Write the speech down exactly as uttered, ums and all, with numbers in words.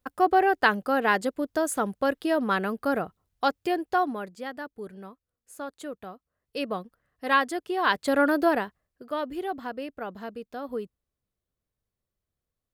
ଆକବର ତାଙ୍କ ରାଜପୁତ ସମ୍ପର୍କୀୟମାନଙ୍କର ଅତ୍ୟନ୍ତ ମର୍ଯ୍ୟାଦାପୂର୍ଣ୍ଣ, ସଚ୍ଚୋଟ ଏବଂ ରାଜକୀୟ ଆଚରଣ ଦ୍ୱାରା ଗଭୀର ଭାବେ ପ୍ରଭାବିତ ହୋଇ ।